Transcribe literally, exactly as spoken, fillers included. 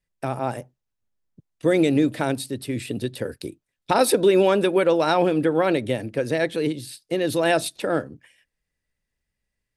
uh, bring a new constitution to Turkey, possibly one that would allow him to run again, because actually he's in his last term.